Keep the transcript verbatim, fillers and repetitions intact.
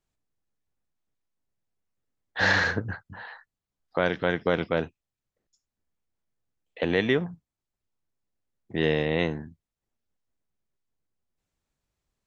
¿Cuál, cuál, cuál, cuál? ¿El helio? Bien.